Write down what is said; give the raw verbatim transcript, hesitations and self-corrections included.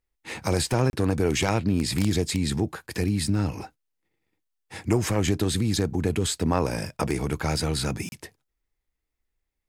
Ale stále to nebyl žádný zvířecí zvuk, který znal. Doufal, že to zvíře bude dost malé, aby ho dokázal zabít.